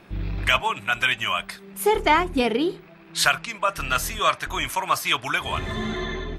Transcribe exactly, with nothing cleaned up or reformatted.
Gabon, andereñoak. Zer da, Jerry? Sarkin bat nazioarteko informazio bulegoan.